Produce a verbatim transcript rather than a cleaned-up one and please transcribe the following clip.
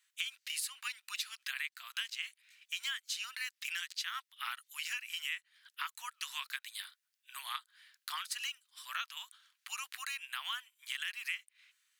ᱤᱧ ᱛᱤᱥᱦᱚᱸ ᱵᱟᱹᱧ ᱵᱩᱡᱷᱟᱹᱣ ᱫᱟᱲᱮ ᱠᱟᱣᱫᱟ ᱡᱮ ᱤᱧᱟᱹᱜ ᱡᱤᱭᱚᱱ ᱨᱮ ᱛᱤᱱᱟᱹᱜ ᱪᱟᱯ ᱟᱨ ᱩᱭᱦᱟᱹᱨ ᱤᱧᱮ ᱟᱠᱚᱴ ᱫᱚᱦᱚ ᱟᱠᱟᱫᱤᱧᱟ᱾ ᱱᱚᱣᱟ ᱠᱟᱣᱩᱱᱥᱮᱞᱤᱝ ᱦᱚᱨᱟ ᱫᱚ ᱯᱩᱨᱟᱹᱯᱩᱨᱤ ᱱᱟᱣᱟᱱ ᱧᱮᱞᱟᱹᱨᱤ ᱨᱮ